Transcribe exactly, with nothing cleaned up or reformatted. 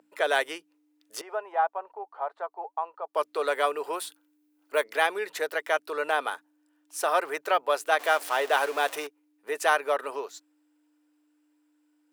का लागि जीवनयापनको खर्चको अङ्क पत्तो लगाउनुहोस् र ग्रामीण क्षेत्रका तुलनामा सहरभित्र बस्दाका फाइदाहरूमाथि विचार गर्नुहोस्।